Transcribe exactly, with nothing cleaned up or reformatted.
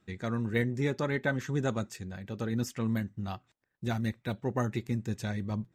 কারণ রেন্ট দিয়ে তো আর এটা আমি সুবিধা পাচ্ছি না, এটা তো আর ইনস্টলমেন্ট না যে আমি একটা প্রপার্টি কিনতে চাই বা